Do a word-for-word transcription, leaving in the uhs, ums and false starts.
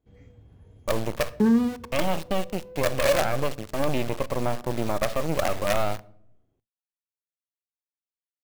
Kalau dekat kayaknya harusnya itu tiap daerah ada sih, sama di dekat rumahku di Makassar juga ada.